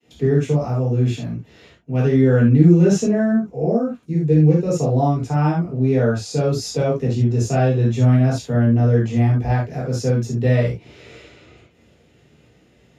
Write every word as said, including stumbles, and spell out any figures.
spiritual evolution. Whether you're a new listener or you've been with us a long time, we are so stoked that you've decided to join us for another jam-packed episode today.